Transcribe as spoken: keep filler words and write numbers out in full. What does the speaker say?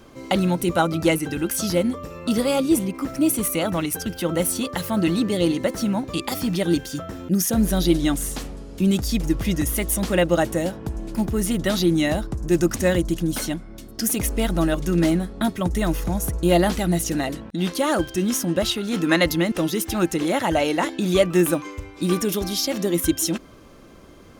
Alimenté par du gaz et de l'oxygène, il réalise les coupes nécessaires dans les structures d'acier afin de libérer les bâtiments et affaiblir les pieds. Nous sommes Ingeliance, une équipe de plus de sept cents collaborateurs, composée d'ingénieurs, de docteurs et techniciens, tous experts dans leur domaine, implantés en France et à l'international. Lucas a obtenu son bachelier de management en gestion hôtelière à l'A L A il y a deux ans. Il est aujourd'hui chef de réception